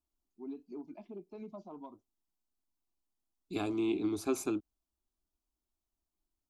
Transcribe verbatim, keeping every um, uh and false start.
والت- وفي الاخر التاني فصل برضه. يعني المسلسل